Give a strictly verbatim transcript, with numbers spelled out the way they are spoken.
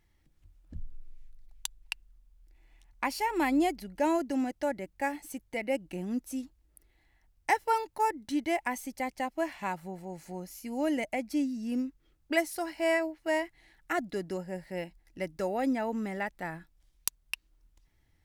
Ashama nye dugãwo dometɔ ɖeka si teɖe ge ŋuti. Eƒe ŋkɔ ɖi ɖe asitsatsa ƒe ha vovovo siwo le edzi yim kple sɔhɛwo ƒe adodohehe le dɔwɔnyawo me la ta.